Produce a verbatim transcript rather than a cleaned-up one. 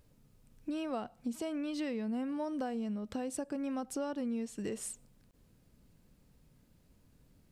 にいはにせんにじゅうよねん問題への対策にまつわるニュースです。